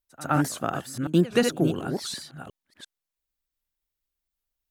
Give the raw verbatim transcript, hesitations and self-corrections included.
ansvar, inte skolans